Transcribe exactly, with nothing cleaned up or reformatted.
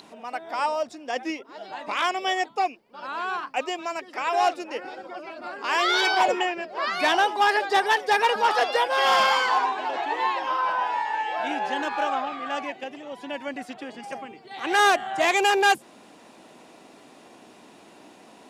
మనకు కావాల్సింది అది ప్రాణమైనత్వం, అది మనకు కావాల్సింది. జనం కోసం జగన్, జగన్ కోసం జగన్. ఈ జన ప్రవాహం ఇలాగే కదిలి వస్తున్నటువంటి సిచ్యువేషన్ చెప్పండి అన్న. జగన్ అన్న